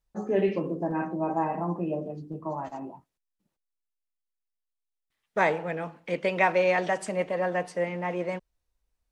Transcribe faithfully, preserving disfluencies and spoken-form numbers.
Guzti hori kontutan hartu behar da erronkei aurre egiteko garaia. Bai, bueno, etengabe aldatzen eta eraldatzen ari den